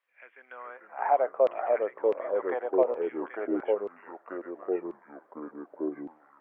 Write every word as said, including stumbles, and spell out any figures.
حرکات حرکات حرکات حرکات